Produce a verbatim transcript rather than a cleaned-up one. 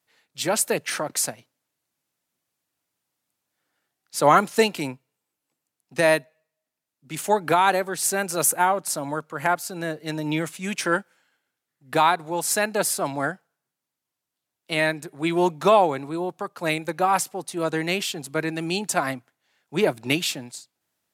just at truck site. So I'm thinking that before God ever sends us out somewhere, perhaps in the in the near future, God will send us somewhere and we will go and we will proclaim the gospel to other nations. But in the meantime, we have nations